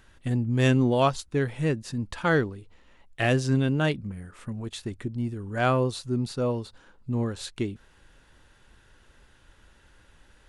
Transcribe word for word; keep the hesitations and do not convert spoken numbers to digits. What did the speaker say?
and men lost their heads entirely, as in a nightmare from which they could neither rouse themselves nor escape.